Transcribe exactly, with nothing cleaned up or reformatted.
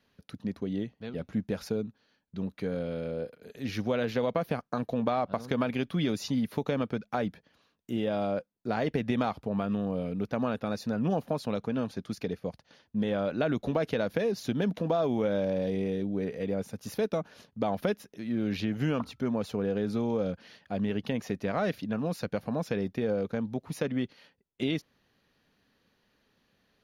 toutes nettoyées. Il n'y a plus personne. Donc, euh, je ne la vois pas faire un combat parce ah que malgré tout, il y a aussi, il faut quand même un peu de hype. Et euh, la hype, elle démarre pour Manon, euh, notamment à l'international. Nous, en France, on la connaît, on sait tous qu'elle est forte. Mais euh, là, le combat qu'elle a fait, ce même combat où, euh, où elle est insatisfaite, hein, bah, en fait, euh, j'ai vu un petit peu, moi, sur les réseaux euh, américains, et cetera. Et finalement, sa performance, elle a été euh, quand même beaucoup saluée. Et